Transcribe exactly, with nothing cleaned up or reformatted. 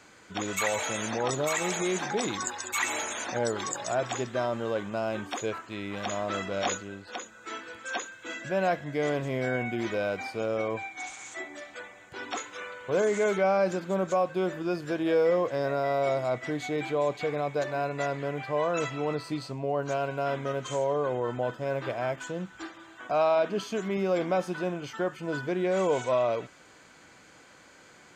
do the boss anymore without an E D H B. There we go. I have to get down to like nine fifty in honor badges. Then I can go in here and do that, so... Well, there you go, guys. That's going to about do it for this video, and uh, I appreciate you all checking out that ninety-nine Minotaur. And if you want to see some more ninety-nine Minotaur or Multanica action, uh, just shoot me like a message in the description of this video of... Uh,